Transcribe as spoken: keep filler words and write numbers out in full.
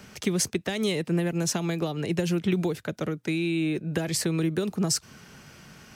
Таки воспитание — это, наверное, самое главное. И даже вот любовь, которую ты даришь своему ребенку, нас